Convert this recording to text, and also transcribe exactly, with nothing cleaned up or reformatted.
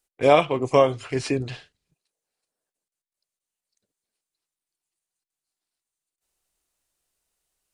Ja, war gefallen. Bisschen.